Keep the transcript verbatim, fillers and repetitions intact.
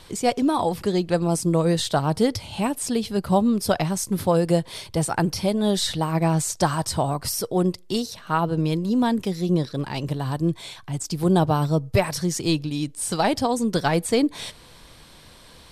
Ist ja immer aufgeregt, wenn was Neues startet. Herzlich willkommen zur ersten Folge des Antenne Schlager Star Talks. Und ich habe mir niemand Geringeren eingeladen als die wunderbare Beatrice Egli. zweitausenddreizehn